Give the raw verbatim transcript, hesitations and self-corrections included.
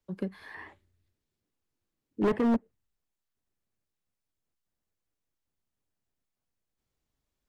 وكده. لكن